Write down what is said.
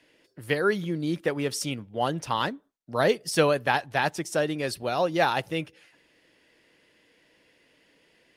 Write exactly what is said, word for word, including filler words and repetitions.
very unique that we have seen one time, right? So that that's exciting as well. Yeah, I think